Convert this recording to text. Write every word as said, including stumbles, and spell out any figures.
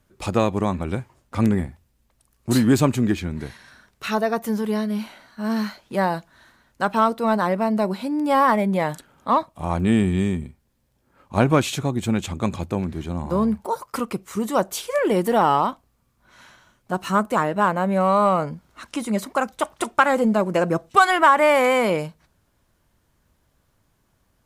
바다 보러 안 갈래? 강릉에. 우리 외삼촌 계시는데. 바다 같은 소리 하네. 아, 야, 나 방학 동안 알바한다고 했냐 안 했냐? 어? 아니, 알바 시작하기 전에 잠깐 갔다 오면 되잖아. 넌 꼭 그렇게 부르주아 티를 내더라. 나 방학 때 알바 안 하면 학기 중에 손가락 쪽쪽 빨아야 된다고 내가 몇 번을 말해.